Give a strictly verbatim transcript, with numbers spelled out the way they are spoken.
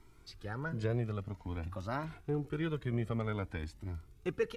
Si chiama? Gianni della Procura. Cosa? È un periodo che mi fa male la testa. E perché?